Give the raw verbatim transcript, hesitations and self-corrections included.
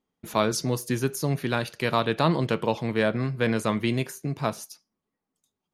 Jedenfalls muss die Sitzung vielleicht gerade dann unterbrochen werden, wenn es am wenigsten passt.